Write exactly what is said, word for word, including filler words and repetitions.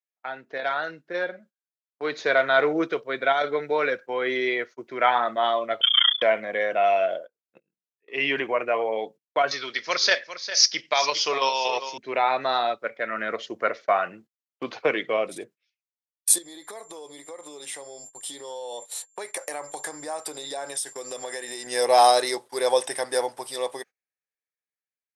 Hunter x Hunter, poi c'era Naruto, poi Dragon Ball e poi Futurama, una cosa del genere era... E io li guardavo quasi tutti, forse, forse skippavo, skippavo solo, solo Futurama perché non ero super fan. Tu te lo ricordi? Sì, mi ricordo, mi ricordo diciamo un pochino, poi ca- era un po' cambiato negli anni a seconda magari dei miei orari, oppure a volte cambiava un pochino la programmazione.